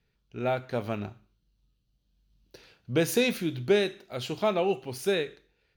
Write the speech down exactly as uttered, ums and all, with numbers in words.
לכוונה. בסעיף י"ב השולחן ערוך פוסק